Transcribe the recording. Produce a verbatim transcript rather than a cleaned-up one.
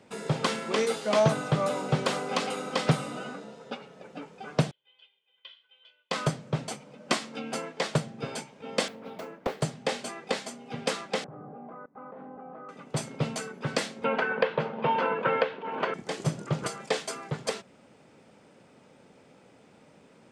Wake up from